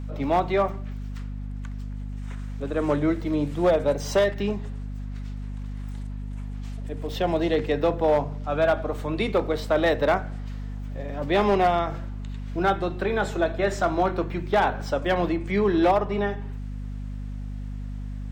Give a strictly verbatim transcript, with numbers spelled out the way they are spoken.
Timoteo, vedremo gli ultimi due versetti e possiamo dire che dopo aver approfondito questa lettera eh, abbiamo una, una dottrina sulla Chiesa molto più chiara, sappiamo di più l'ordine